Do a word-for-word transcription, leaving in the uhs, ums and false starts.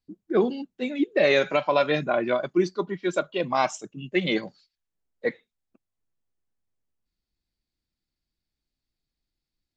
Eu não tenho ideia, para falar a verdade. Ó. É por isso que eu prefiro, sabe, porque é massa, que não tem erro. É